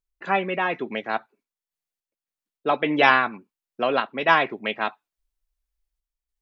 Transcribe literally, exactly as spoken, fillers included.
ไข้ไม่ได้ถูกไหมครับเราเป็นยามเราหลับไม่ได้ถูกไหมครับ